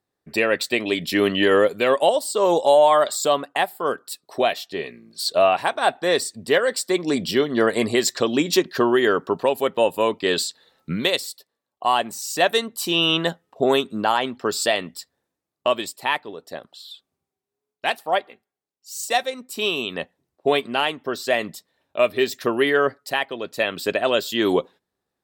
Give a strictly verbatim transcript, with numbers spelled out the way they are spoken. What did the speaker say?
Derek Stingley Junior There also are some effort questions. Uh, how about this? Derek Stingley Junior in his collegiate career, per Pro Football Focus, missed on seventeen point nine percent of his tackle attempts. That's frightening. seventeen point nine percent of his career tackle attempts at L S U